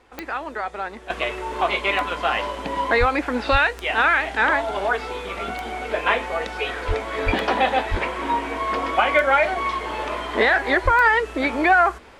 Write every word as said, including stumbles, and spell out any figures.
I won't drop it on you. Okay. Okay, get it off to the side. Oh, you want me from the side? Yeah. All right, all right. Oh, the horse seat. It's a nice horse seat. Am I a good rider? Yeah, you're fine. You can go.